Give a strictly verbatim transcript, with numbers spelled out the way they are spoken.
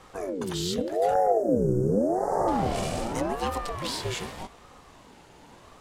of a supercar. And we gave it the precision